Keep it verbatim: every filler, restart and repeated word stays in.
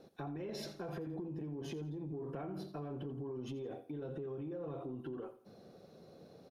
A més, ha fet contribucions importants a l'antropologia i la teoria de la cultura.